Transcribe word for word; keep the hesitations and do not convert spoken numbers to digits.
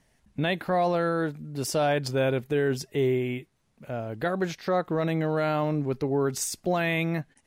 Nightcrawler decides that if there's a uh, garbage truck running around with the word splang